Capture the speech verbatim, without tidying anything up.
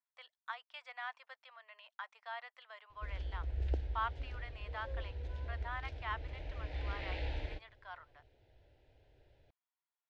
ത്തിൽ ഐക്യജനാധിപത്യ മുന്നണി അധികാരത്തിൽ വരുമ്പോഴെല്ലാം പാർട്ടിയുടെ നേതാക്കളെ പ്രധാന ക്യാബിനറ്റ് മന്ത്രിമാരായി തിരഞ്ഞെടുക്കാറുണ്ട്.